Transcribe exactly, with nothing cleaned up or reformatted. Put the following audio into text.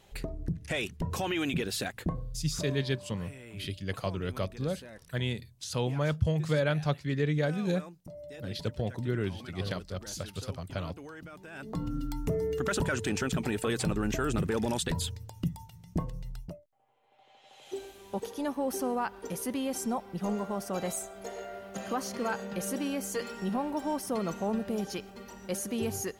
Hey, call me when you get a sec. Cisse ile Jetson'u bir şekilde kadroya kattılar. Hani savunmaya Ponk ve Eren takviyeleri geldi de yani işte Ponk'u görüyoruz işte geçen hafta yaptı saçma sapan penaltı. Progressive Casualty Insurance Company affiliates and other insurers not available in all states. お聞きの放送は エスビーエス の日本語放送です。詳しくは エスビーエス 日本語放送のホームページ エスビーエス